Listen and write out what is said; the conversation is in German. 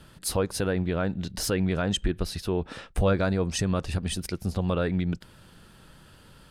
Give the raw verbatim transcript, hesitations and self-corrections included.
Zeugs, der da irgendwie rein, das da irgendwie reinspielt, was ich so vorher gar nicht auf dem Schirm hatte. Ich habe mich jetzt letztens nochmal da irgendwie mit